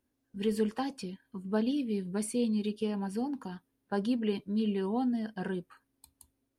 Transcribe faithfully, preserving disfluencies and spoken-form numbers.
В результате в Боливии в бассейне реки Амазонка погибли миллионы рыб.